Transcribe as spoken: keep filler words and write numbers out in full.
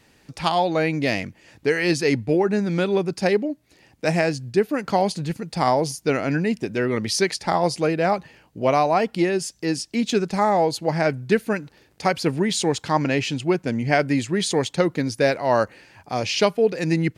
Tile laying game. There is a board in the middle of the table that has different costs to different tiles that are underneath it. There are going to be six tiles laid out. What I like is, is each of the tiles will have different types of resource combinations with them. You have these resource tokens that are uh, shuffled, and then you